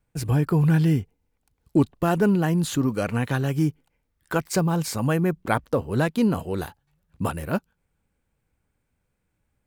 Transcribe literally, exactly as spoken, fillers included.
भएको हुनाले उत्पादन लाइन सुरु गर्नाका लागि कच्चा माल समयमै प्राप्त होला कि नहोला भनेर